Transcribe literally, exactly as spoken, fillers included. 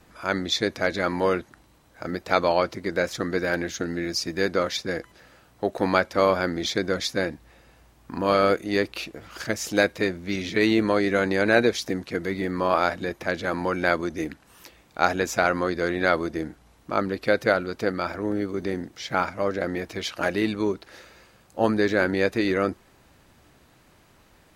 همیشه تجمل همه طبقاتی که دستشون به دهنشون میرسیده داشته، حکومت ها همیشه داشتن. ما یک خصلت ویژه‌ای ما ایرانی ها نداشتیم که بگیم ما اهل تجمل نبودیم، اهل سرمایه‌داری نبودیم. مملکت البته محرومی بودیم، شهرها جمعیتش قلیل بود، عمده جمعیت ایران